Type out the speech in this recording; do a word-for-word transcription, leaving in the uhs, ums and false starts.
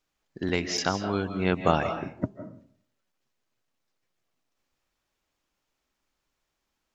lay somewhere nearby.